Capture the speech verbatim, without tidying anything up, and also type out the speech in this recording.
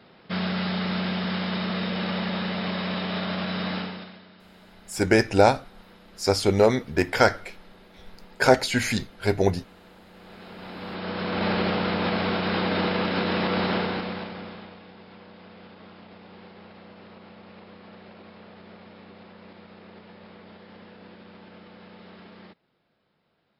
Ces bêtes-là, ça se nomme des cracks. Crack suffit, répondit.